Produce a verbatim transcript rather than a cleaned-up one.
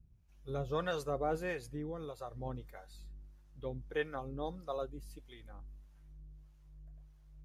Les ones de base es diuen les harmòniques, d'on pren el nom de la disciplina.